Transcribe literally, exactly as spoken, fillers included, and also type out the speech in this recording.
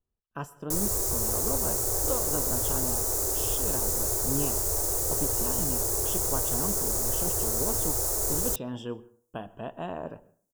a stronnictwo narodowe do zaznaczania trzy razy nie. Oficjalnie przytłaczającą większością głosów zwyciężył P P R.